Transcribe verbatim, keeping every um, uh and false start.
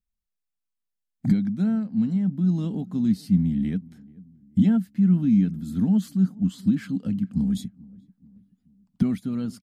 Когда мне было около семи лет, я впервые от взрослых услышал о гипнозе. То, что рассказывают,